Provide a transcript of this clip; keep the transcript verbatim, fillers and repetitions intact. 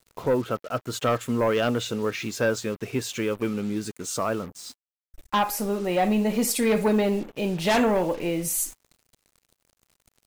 quote at, at the start from Laurie Anderson where she says, you know, the history of women in music is silence. Absolutely. I mean, the history of women in general is